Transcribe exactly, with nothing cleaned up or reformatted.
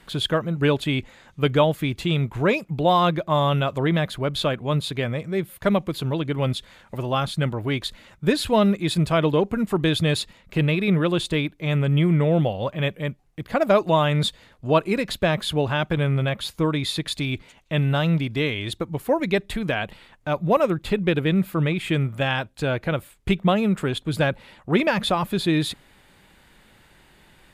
Escarpment Realty, the Golfi team. Great blog on uh, the RE/MAX website once again. They, they've come up with some really good ones over the last number of weeks. This one is entitled Open for Business, Canadian Real Estate and the New Normal, and it, it, it kind of outlines what it expects will happen in the next thirty, sixty, and ninety days. But before we get to that, uh, one other tidbit of information that uh, kind of piqued my interest was that RE/MAX offices